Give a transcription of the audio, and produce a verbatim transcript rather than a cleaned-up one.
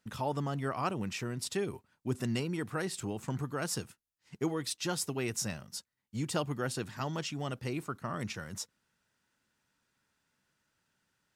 Call them on your auto insurance too with the Name Your Price tool from Progressive. It works just the way it sounds. You tell Progressive how much you want to pay for car insurance,